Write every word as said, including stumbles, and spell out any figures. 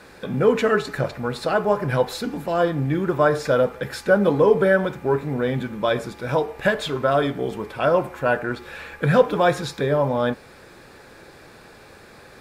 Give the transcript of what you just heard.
No charge to customers, Cyblock can help simplify new device setup, extend the low bandwidth working range of devices to help pets or valuables with tile trackers, and help devices stay online.